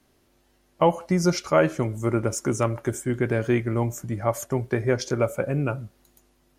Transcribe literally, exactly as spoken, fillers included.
Auch diese Streichung würde das Gesamtgefüge der Regelung für die Haftung der Hersteller verändern.